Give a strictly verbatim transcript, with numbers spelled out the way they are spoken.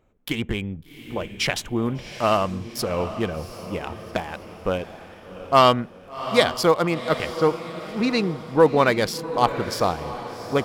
gaping like chest wound. Um, so you know, yeah, that. But um, yeah. So I mean, okay. So leaving Rogue One, I guess, off to the side. Like,